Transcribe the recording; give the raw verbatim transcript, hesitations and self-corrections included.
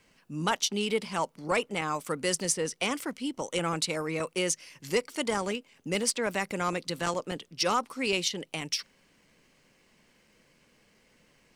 Much needed help right now for businesses and for people in Ontario is Vic Fedeli, Minister of Economic Development, Job Creation and Trade.